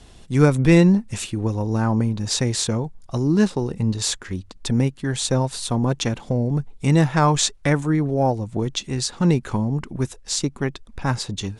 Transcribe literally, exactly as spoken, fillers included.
You have been, if you will allow me to say so, a little indiscreet to make yourself so much at home in a house every wall of which is honeycombed with secret passages.